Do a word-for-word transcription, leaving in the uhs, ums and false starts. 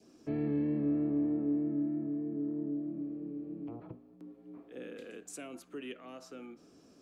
It sounds pretty awesome.